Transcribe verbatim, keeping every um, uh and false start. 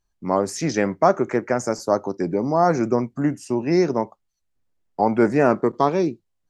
Moi aussi, j'aime pas que quelqu'un s'assoie à côté de moi, je donne plus de sourire, donc on devient un peu pareil.